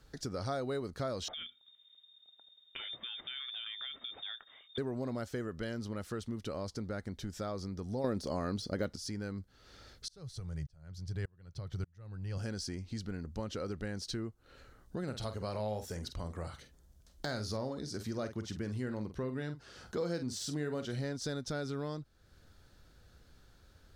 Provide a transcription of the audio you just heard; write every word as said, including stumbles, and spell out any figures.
To the Highway with Kyle. They were one of my favorite bands when I first moved to Austin back in two thousand. The Lawrence Arms. I got to see them so, so many times. And today we're going to talk to their drummer, Neil Hennessy. He's been in a bunch of other bands too. We're going to talk about all things punk rock. As always, if you like what you've been hearing on the program, go ahead and smear a bunch of hand sanitizer on.